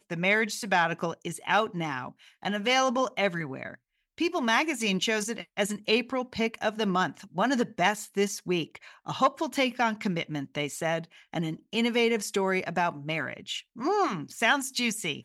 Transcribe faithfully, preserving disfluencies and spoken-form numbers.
The Marriage Sabbatical is out now and available everywhere. People magazine chose it as an April pick of the month, one of the best this week. A hopeful take on commitment, they said, and an innovative story about marriage. Mmm, sounds juicy.